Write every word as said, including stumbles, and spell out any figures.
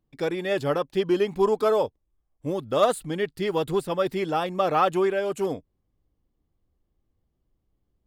કરીને ઝડપથી બિલિંગ પૂરું કરો! હું દસ મિનિટથી વધુ સમયથી લાઈનમાં રાહ જોઈ રહ્યો છું.